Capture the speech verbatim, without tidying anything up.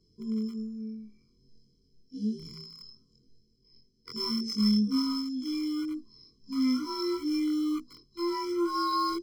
'Cause I love you, I love you, I love